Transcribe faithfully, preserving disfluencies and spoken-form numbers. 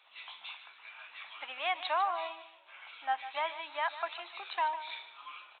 Привет, Джой. На связи, я очень скучал.